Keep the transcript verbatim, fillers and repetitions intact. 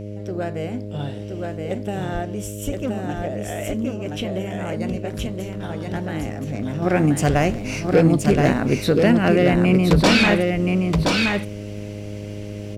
Tugabe, tugabe, eta biziki eni etxendean, oian ibatxendean, oian ama, horren nintzalaik, horren nintzalaik, bitzuten, aderen nintzen, aderen nintzen,